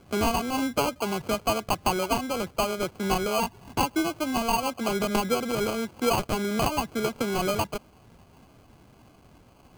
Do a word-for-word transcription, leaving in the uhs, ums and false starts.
Finalmente, como se ha estado catalogando, el estado de Sinaloa ha sido señalado como el de mayor violencia criminal, así lo señaló la